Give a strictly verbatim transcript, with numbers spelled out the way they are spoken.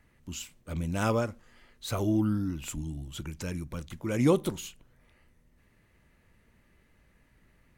pues Amenábar, Saúl, su secretario particular, y otros.